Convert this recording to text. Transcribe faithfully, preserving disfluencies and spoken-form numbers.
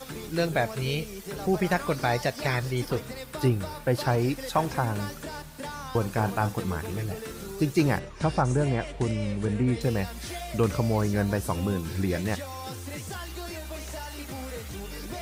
เรื่องแบบนี้ผู้พิทักษ์กฎหมายจัดการดีสุดจริงไปใช้ช่องทางกระบวนการตามกฎหมายนั่นแหละจริงๆอ่ะถ้าฟังเรื่องเนี้ยคุณเวนดี้ใช่ไหมโดนขโมยเงินไปสองหมื่นเหรียญเนี่ย